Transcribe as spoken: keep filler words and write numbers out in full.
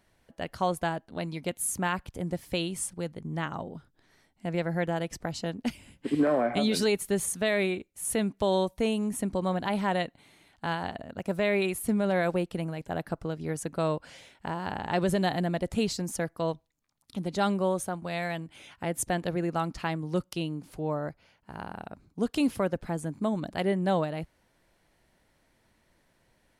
that calls that when you get smacked in the face with now. Have you ever heard that expression? No, I haven't. And usually it's this very simple thing, simple moment. I had it uh, like a very similar awakening like that a couple of years ago. Uh, I was in a, in a meditation circle in the jungle somewhere, and I had spent a really long time looking for uh, looking for the present moment. I didn't know it. I